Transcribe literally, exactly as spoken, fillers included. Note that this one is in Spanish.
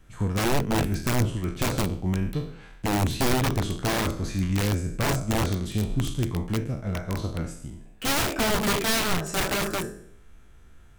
y Jordania manifestaron su rechazo al documento, denunciando que socava las posibilidades de paz y una solución justa y completa a la causa palestina. Qué complicado se ha puesto